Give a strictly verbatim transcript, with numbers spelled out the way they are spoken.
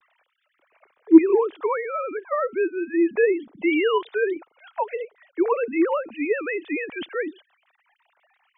You know what's going on in the car business these days? D L City. Okay, you want a deal on G M A C interest rates?